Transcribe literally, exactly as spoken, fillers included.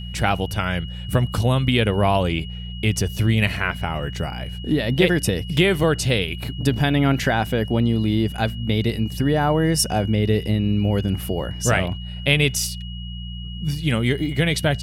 travel time. From Columbia to Raleigh, it's a three and a half hour drive. Yeah, give it, or take. Give or take. Depending on traffic, when you leave, I've made it in three hours. I've made it in more than four. So. Right. And it's, you know, you're, you're going to expect